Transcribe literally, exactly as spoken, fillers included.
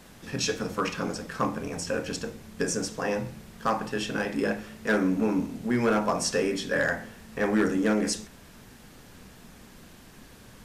pitched it for the first time as a company instead of just a business plan competition idea. And when we went up on stage there, and we were the youngest